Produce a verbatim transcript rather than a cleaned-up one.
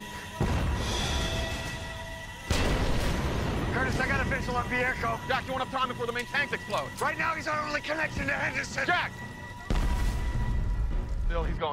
Curtis, I got a visual on Viejo. Jack, you want to time it before the main tanks explode? Right now, he's our only connection to Henderson. Jack! Still, he's going.